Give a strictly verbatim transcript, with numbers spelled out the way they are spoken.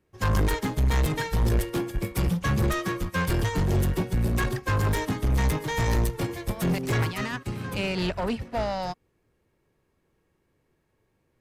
Esta mañana el obispo